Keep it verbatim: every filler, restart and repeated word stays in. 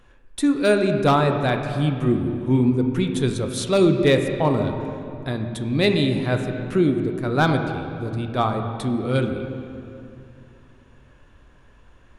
Too early died that Hebrew, whom the preachers of slow death honor, and to many hath it proved a calamity that he died too early.